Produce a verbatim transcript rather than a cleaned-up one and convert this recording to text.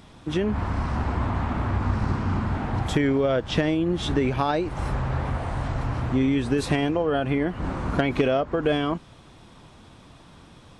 engine to uh, change the height. You use this handle right here, crank it up or down.